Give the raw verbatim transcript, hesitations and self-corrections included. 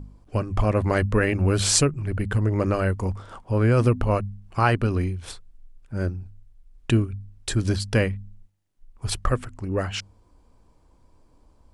One part of my brain was certainly becoming maniacal, while the other part, I believe, and do to this day, was perfectly rational.